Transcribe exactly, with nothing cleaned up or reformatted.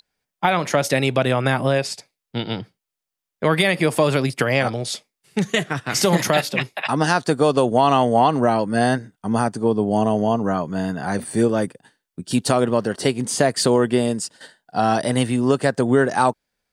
I don't trust anybody on that list. Mm-mm. Organic U F Os, or at least they're animals. I still don't trust them. I'm gonna have to go the one-on-one route, man. I'm gonna have to go the one-on-one route, man. I feel like we keep talking about they're taking sex organs, uh, and if you look at the weird alcohol